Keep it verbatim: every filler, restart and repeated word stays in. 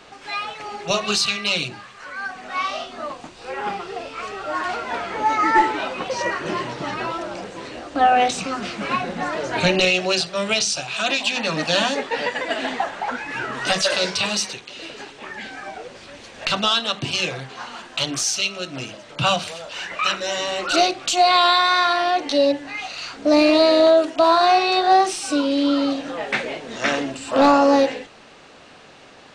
What was her name? Marissa. Her name was Marissa. How did you know that? That's fantastic. Come on up here and sing with me. Puff the magic dragon lived by the sea and frolic